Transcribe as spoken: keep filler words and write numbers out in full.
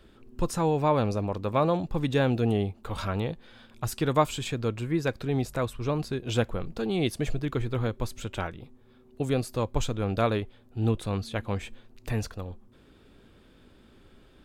Pocałowałem zamordowaną, powiedziałem do niej kochanie, a skierowawszy się do drzwi, za którymi stał służący, rzekłem: to nic, myśmy tylko się trochę posprzeczali. Mówiąc to, poszedłem dalej, nucąc jakąś tęskną